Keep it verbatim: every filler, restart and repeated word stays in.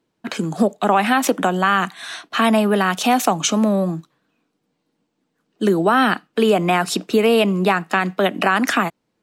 ถึงหกร้อยห้าสิบดอลลาร์ภายในเวลาแค่สองชั่วโมงหรือว่าเปลี่ยนแนวคิดพิเรนอย่างการเปิดร้านขาย